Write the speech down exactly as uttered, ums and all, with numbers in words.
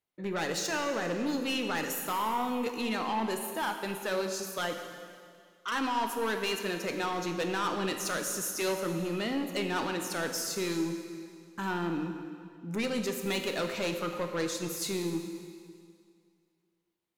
maybe write a show, write a movie, write a song, you know, all this stuff. And so it's just like, I'm all for advancement of technology, but not when it starts to steal from humans, and not when it starts to um, really just make it okay for corporations to